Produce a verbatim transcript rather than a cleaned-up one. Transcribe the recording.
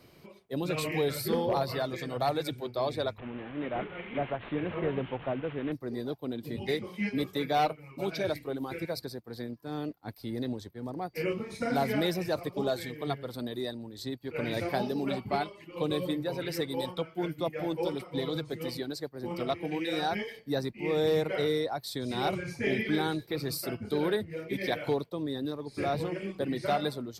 Hemos expuesto hacia los honorables diputados y a la comunidad en general las acciones que desde Empocaldas se vienen emprendiendo con el fin de mitigar muchas de las problemáticas que se presentan aquí en el municipio de Marmato. Las mesas de articulación con la personería del municipio, con el alcalde municipal, con el fin de hacerle seguimiento punto a punto de los pliegos de peticiones que presentó la comunidad y así poder eh, accionar un plan que se estructure y que a corto, mediano y largo plazo permita darle solución